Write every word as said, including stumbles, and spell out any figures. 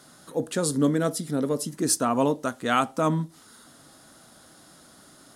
občas v nominacích na dvacítky stávalo, tak já tam